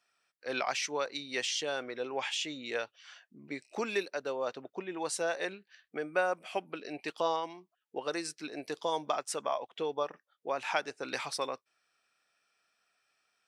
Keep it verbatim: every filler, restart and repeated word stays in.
العشوائية الشاملة الوحشية بكل الأدوات وبكل الوسائل من باب حب الانتقام وغريزة الانتقام بعد سبعة أكتوبر والحادثة اللي حصلت.